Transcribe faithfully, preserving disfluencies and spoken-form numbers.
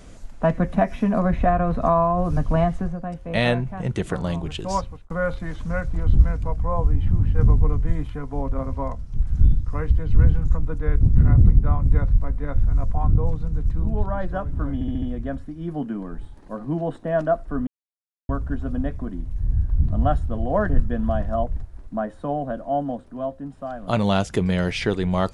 Thy protection overshadows all, and the glances of thy face. And in different languages. Christ is risen from the dead, trampling down death by death, and upon those in the tomb. Who will rise up for me against the evildoers? Or who will stand up for me, workers of iniquity? Unless the Lord had been my help, my soul had almost dwelt in silence. On Alaska, Mayor Shirley Mark